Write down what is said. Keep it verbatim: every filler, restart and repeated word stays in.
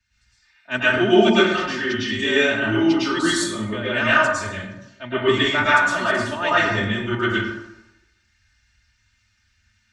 And all the country of Judea and all Jerusalem were going out to him, and were being baptized by him in the river